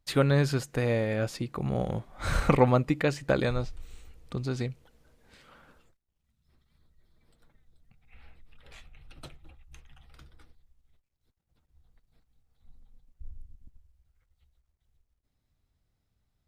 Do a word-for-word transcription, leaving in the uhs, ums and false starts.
Canciones, este, así como románticas italianas. Entonces sí.